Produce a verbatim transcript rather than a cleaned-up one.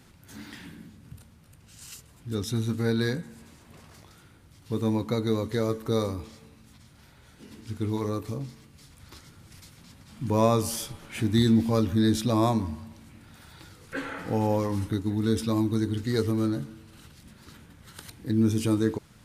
जलसे से पहले फतह मक्का के वाक़यात का जिक्र हो रहा था। बाज़ शदीद मुखालिफिन इस्लाम और उनके कबूल इस्लाम का जिक्र किया था मैंने। इनमें से चंद एक